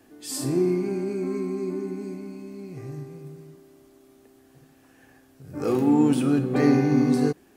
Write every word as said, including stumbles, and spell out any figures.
See, those were days that